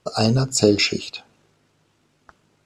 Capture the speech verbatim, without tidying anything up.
einer Zellschicht.